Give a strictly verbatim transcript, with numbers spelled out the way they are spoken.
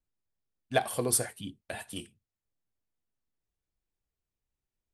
لا خلاص، احكي احكي.